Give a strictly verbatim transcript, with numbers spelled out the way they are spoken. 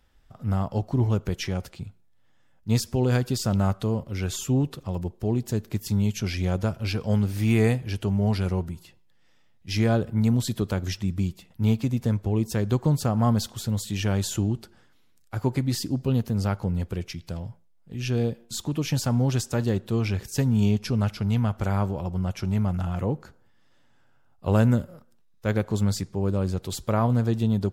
na okrúhle pečiatky. Nespoliehajte sa na to, že súd alebo policajt, keď si niečo žiada, že on vie, že to môže robiť. Žiaľ, nemusí to tak vždy byť. Niekedy ten policajt, dokonca máme skúsenosti, že aj súd, ako keby si úplne ten zákon neprečítal. Že skutočne sa môže stať aj to, že chce niečo, na čo nemá právo alebo na čo nemá nárok, len tak, ako sme si povedali, za to správne vedenie do